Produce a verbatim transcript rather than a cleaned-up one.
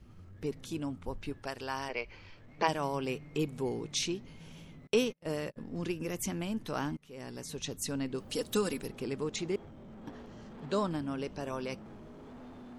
per chi non può più parlare, parole e voci, e eh, un ringraziamento anche all'Associazione Doppiatori, perché le voci del donano le parole a